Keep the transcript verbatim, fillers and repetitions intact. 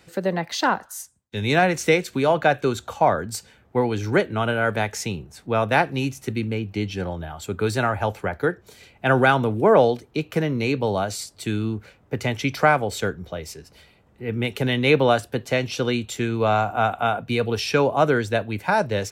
for their next shots. In the United States, we all got those cards where it was written on it our vaccines. Well, that needs to be made digital now. So it goes in our health record. And around the world, it can enable us to potentially travel certain places. It can enable us potentially to uh, uh, uh, be able to show others that we've had this.